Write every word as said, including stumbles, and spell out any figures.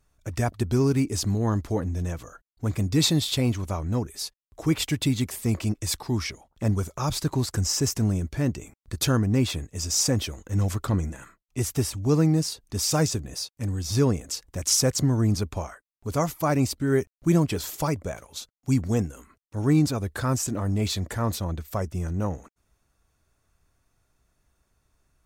Adaptability is more important than ever. When conditions change without notice, quick strategic thinking is crucial. And with obstacles consistently impending, determination is essential in overcoming them. It's this willingness, decisiveness, and resilience that sets Marines apart. With our fighting spirit, we don't just fight battles, we win them. Marines are the constant our nation counts on to fight the unknown.